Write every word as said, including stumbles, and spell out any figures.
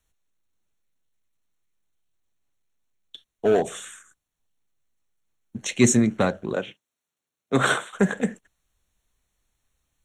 Of. Kesinlikle haklılar.